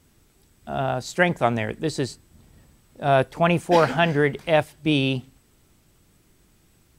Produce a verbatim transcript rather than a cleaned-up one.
uh, strength on there. This is uh, twenty-four hundred F B